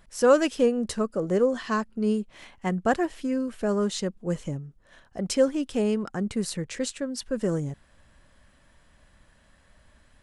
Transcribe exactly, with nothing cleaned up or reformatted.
So the king took a little hackney, and but a few fellowship with him, until he came unto Sir Tristram's pavilion.